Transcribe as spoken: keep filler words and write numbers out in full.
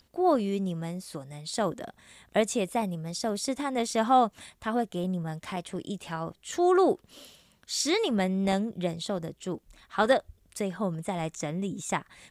过于你们所能受的，而且在你们受试探的时候，他会给你们开出一条出路，使你们能忍受得住。好的，最后我们再来整理一下，